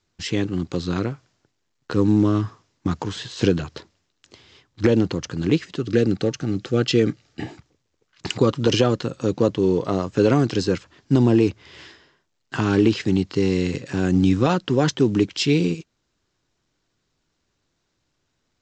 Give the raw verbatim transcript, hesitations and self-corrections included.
отношението на пазара към а, макросредата. От гледна точка на лихвите, от гледна точка на това, че когато държавата, а, когато а, Федералният резерв намали а, лихвените а, нива, това ще облегчи